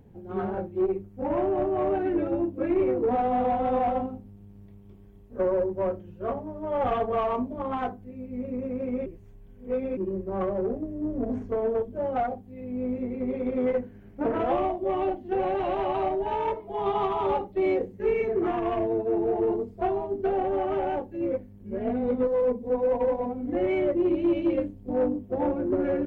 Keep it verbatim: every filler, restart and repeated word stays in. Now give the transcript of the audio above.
Навік полюбила, проводжала мати, сина у солдати. Проводжала мати, сина у солдати, не любов, невістку полюбила.